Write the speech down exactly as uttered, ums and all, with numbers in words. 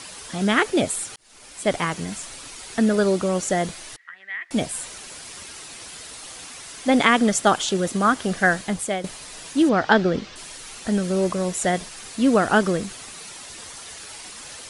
"I'm Agnes," said Agnes, and the little girl said, "I'm Agnes." Then Agnes thought she was mocking her and said, "You are ugly," and the little girl said, "You are ugly."